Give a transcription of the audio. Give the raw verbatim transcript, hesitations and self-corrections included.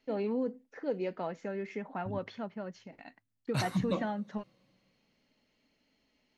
有一幕特别搞笑，就是还我嗯票票权，就把秋香从